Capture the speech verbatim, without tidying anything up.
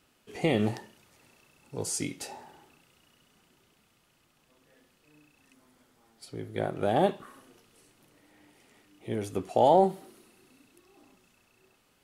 pin will seat. So we've got that. Here's the pawl.